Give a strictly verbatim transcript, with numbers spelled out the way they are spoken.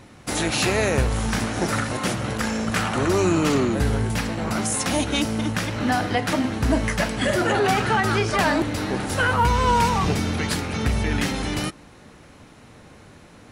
Trick chef. Ooh. I'm saying. No, le con le condition.